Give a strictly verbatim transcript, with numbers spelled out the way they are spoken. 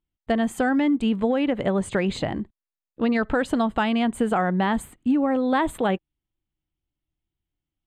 than a sermon devoid of illustration. When your personal finances are a mess, you are less likely